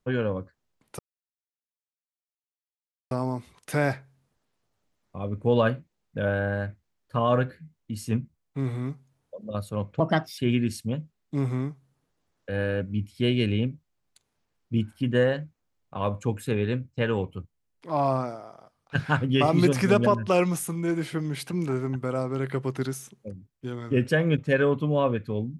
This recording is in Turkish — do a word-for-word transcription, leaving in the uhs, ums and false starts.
Ona göre bak. Tamam. T. Abi kolay. Ee, Tarık isim. Hı hı. Ondan sonra to- Tokat. şehir ismi. Hı hı. Ee, bitkiye geleyim. Bitki de abi çok severim. Tereotu. Aa, ben Geçmiş bitkide olsun yani. patlar mısın diye düşünmüştüm dedim. Berabere kapatırız. Yemedim. Geçen gün tereotu muhabbeti oldu.